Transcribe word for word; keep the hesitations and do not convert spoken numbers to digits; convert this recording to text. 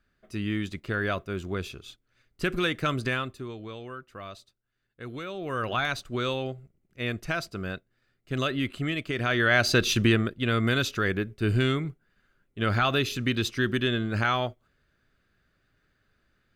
to use to carry out those wishes. Typically, it comes down to a will or a trust. A will or a last will and testament can let you communicate how your assets should be, you know, administrated, to whom, you know, how they should be distributed, and how